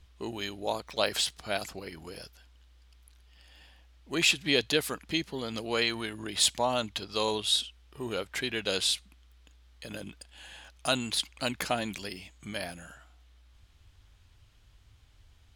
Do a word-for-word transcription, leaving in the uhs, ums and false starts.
who we walk life's pathway with. We should be a different people in the way we respond to those who have treated us in an un- unkindly manner.